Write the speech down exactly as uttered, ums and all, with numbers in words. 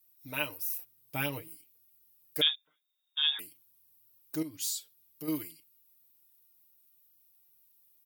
mouth, bowie, goose, buoy.